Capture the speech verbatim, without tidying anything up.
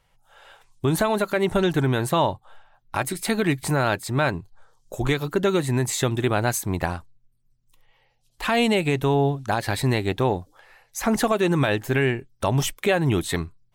문상훈 작가님 편을 들으면서 아직 책을 읽진 않았지만 고개가 끄덕여지는 지점들이 많았습니다. 타인에게도 나 자신에게도 상처가 되는 말들을 너무 쉽게 하는 요즘,